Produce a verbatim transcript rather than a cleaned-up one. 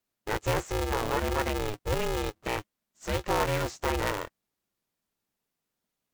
夏休みが終わるまでに海に行って、スイカ割りをしたいな。